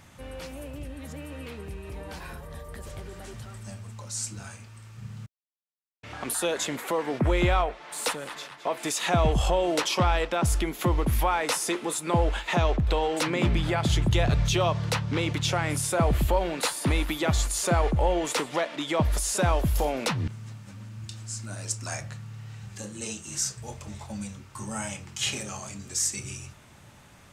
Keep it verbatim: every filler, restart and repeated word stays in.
Then we've got Sly. I'm searching for a way out of this hellhole. Tried asking for advice, it was no help though. Maybe I should get a job, maybe try and sell phones. Maybe I should sell O's directly off a cell phone. Sly is like the latest up and coming grime killer in the city.